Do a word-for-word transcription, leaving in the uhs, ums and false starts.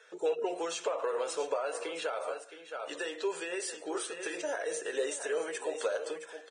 compra um curso tipo a programação básica em Java. E daí tu vê esse curso, trinta reais. Ele é extremamente completo.